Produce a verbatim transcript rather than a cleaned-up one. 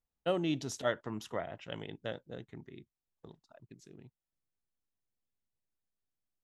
no need to start from scratch. I mean, that, that can be a little time consuming.